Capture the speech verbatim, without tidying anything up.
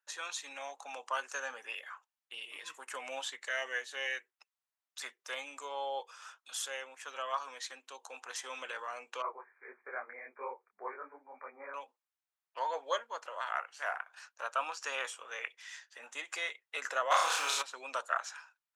sino como parte de mi día. Y escucho música, a veces si tengo, no sé, mucho trabajo y me siento con presión, me levanto, hago estiramiento, voy dando un compañero, luego vuelvo a trabajar. O sea, tratamos de eso, de sentir que el trabajo es nuestra segunda casa.